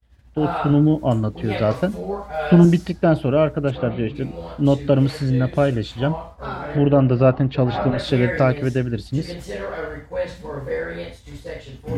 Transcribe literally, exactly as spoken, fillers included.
O sunumu anlatıyor zaten. Sunum bittikten sonra arkadaşlar diyor işte notlarımı sizinle paylaşacağım. Buradan da zaten çalıştığımız şeyleri takip edebilirsiniz.